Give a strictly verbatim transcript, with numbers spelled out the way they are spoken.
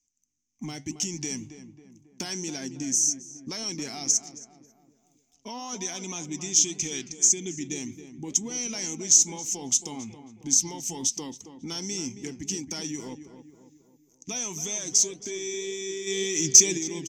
my pikin dem tie me like dis, lion dey ask. All the animals begin shake head say no be dem, but when lion reach small fox turn, the small fox talk, na me, your pikin tie you up. Lion vex sotey e tear the rope